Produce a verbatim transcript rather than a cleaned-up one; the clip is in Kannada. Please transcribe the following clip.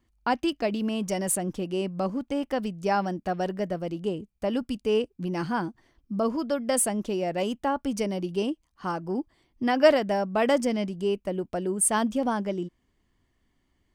ಅತಿ ಕಡಿಮೆ ಜನಸಂಖ್ಯೆಗೆ ಬಹುತೇಕ ವಿದ್ಯಾವಂತ ವರ್ಗದವರಿಗೆ ತಲುಪಿತೇ ವಿನಃ ಬಹುದೊಡ್ಡ ಸಂಖ್ಯೆಯ ರೈತಾಪಿ ಜನರಿಗೆ ಹಾಗೂ ನಗರದ ಬಡ ಜನರಿಗೆ ತಲುಪಲು ಸಾಧ್ಯವಾಗಲಿ.